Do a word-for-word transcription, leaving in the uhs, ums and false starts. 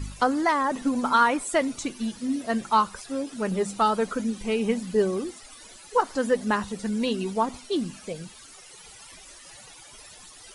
A lad whom I sent to Eton and Oxford when his father couldn't pay his bills? What does it matter to me what he thinks?